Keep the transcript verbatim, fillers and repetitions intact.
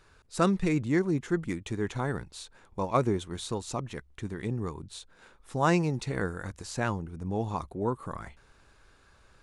Some paid yearly tribute to their tyrants, while others were still subject to their inroads, flying in terror at the sound of the Mohawk war cry.